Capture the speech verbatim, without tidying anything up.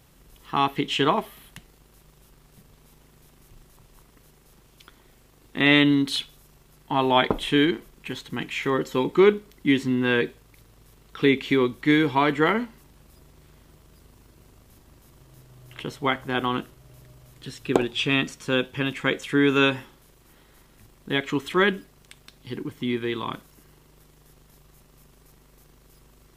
half hitch it off, and I like to, just to make sure it's all good, using the Clearcure Goo Hydro, just whack that on it, just give it a chance to penetrate through the, the actual thread, hit it with the U V light.